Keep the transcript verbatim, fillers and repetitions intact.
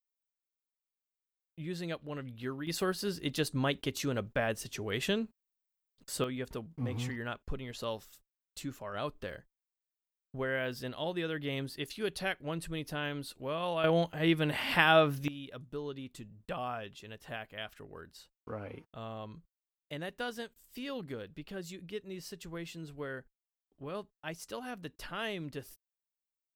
using up one of your resources, it just might get you in a bad situation. So you have to make mm-hmm. sure you're not putting yourself too far out there. Whereas in all the other games, if you attack one too many times, well, I won't even have the ability to dodge an attack afterwards. Right. Um, and that doesn't feel good because you get in these situations where, well, I still have the time to th-